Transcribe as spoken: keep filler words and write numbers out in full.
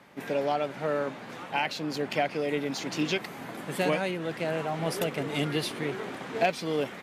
That a lot of her actions are calculated and strategic. Is that what, how you look at it, almost like an industry? Absolutely.